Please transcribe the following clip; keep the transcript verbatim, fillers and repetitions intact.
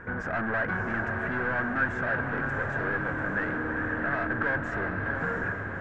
It's unlikely to interfere on no side effects whatsoever for me. Uh, a godsend.